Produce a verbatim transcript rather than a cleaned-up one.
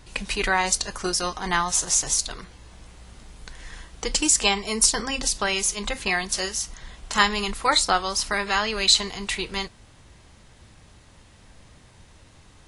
computerized occlusal analysis system. The T-scan instantly displays interferences, timing and force levels for evaluation and treatment.